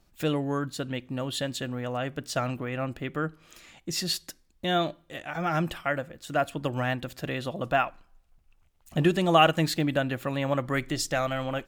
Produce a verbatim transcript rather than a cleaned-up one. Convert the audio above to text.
filler words that make no sense in real life but sound great on paper. It's just, you know, I'm, I'm tired of it. So that's what the rant of today is all about. I do think a lot of things can be done differently. I want to break this down and I want to